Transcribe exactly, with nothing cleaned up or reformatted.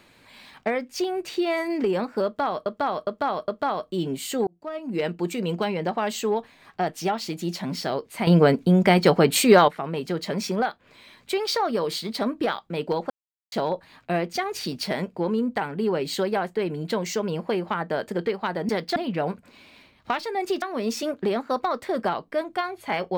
而今天联合报报报报引述官员不具名官员的话说，呃，只要时机成熟，蔡英文应该就会去哦，访美就成型了。军售有时程表，美国会筹。而江启臣国民党立委说要对民众说明会话的这个对话的内容。华盛顿记张文兴联合报特稿跟刚才我